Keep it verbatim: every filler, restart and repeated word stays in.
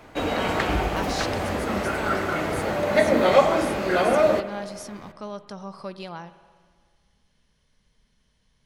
Že som okolo toho chodila.